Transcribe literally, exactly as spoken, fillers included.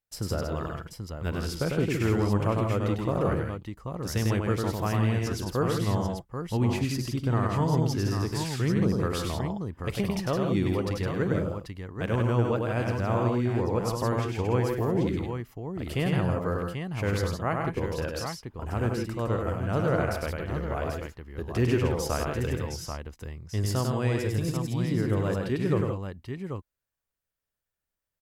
since I've learned. Since I've that learned. Is especially true when we're talking about decluttering. decluttering. The same way personal finance is personal, what we choose to keep in our homes is extremely personal. I can't tell you what to get rid of. I don't know what adds value or what sparks joy for you. I can, however, share some practical tips on how to declutter another aspect of your life, the digital side of things. In some ways, I think it's easier to let digital